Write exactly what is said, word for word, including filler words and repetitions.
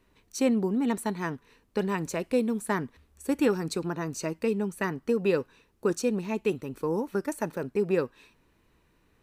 Trên bốn mươi lăm gian hàng, tuần hàng trái cây nông sản, giới thiệu hàng chục mặt hàng trái cây nông sản tiêu biểu của trên mười hai tỉnh, thành phố với các sản phẩm tiêu biểu